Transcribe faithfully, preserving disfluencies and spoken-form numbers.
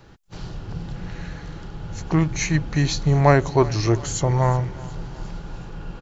включи песни майкла джексона